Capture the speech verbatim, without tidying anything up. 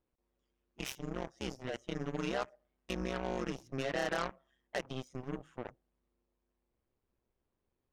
Icennu tizlatin n wiyaḍ imi ur yezmir ara ad yesnulfu.